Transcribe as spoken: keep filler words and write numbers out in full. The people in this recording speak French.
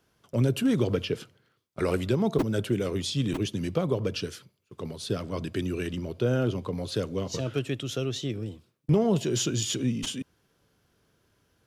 On a tué Gorbatchev. Alors évidemment, comme on a tué la Russie, les Russes n'aimaient pas Gorbatchev. Ils ont commencé à avoir des pénuries alimentaires, ils ont commencé à avoir... C'est un peu tué tout seul aussi, oui. Non, c'est... c'est, c'est